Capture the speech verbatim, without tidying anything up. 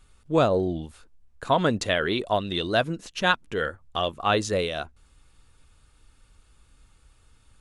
twelve. Commentary on the eleventh chapter of Isaiah.